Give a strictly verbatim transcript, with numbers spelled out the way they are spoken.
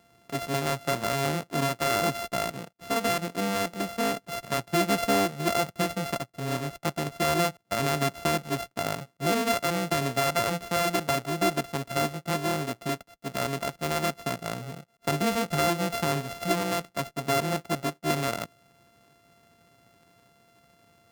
mit meiner Verwaltung oder beauftragen. So werden inhaltliche, strategische wie auch technische Optimierungspotenziale einer Website sichtbar. Nehmen wir an, deine Werbeanzeige bei Google wird von tausend Personen geklickt, die damit auf deiner Website landen. Von diesen tausend schauen sich vierhundert auf beworbene Produkte im Markt.